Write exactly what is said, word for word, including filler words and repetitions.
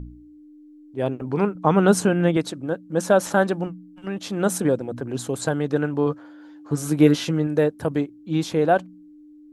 Yani bunun ama nasıl önüne geçip ne- mesela sence bunun için nasıl bir adım atabilir? Sosyal medyanın bu hızlı gelişiminde tabii iyi şeyler